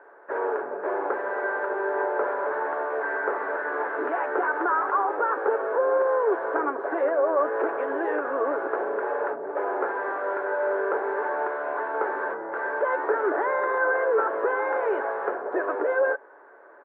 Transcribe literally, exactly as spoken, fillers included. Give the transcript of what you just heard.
Yeah, I got my own busted boots and I'm still kicking loose. Shake some hair in my face, disappear with